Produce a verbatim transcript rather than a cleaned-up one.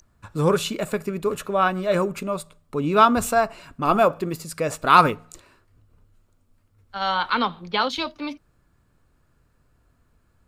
zhorší efektivitu očkování a jeho účinnost? Podíváme se, máme optimistické zprávy. Uh, ano, další optimistické